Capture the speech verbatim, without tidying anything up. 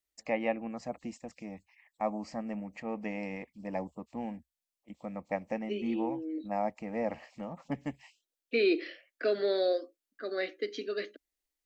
que hay algunos artistas que abusan de mucho de, del autotune y cuando cantan en vivo, Sí, nada que ver, ¿no? sí, como, como este chico que está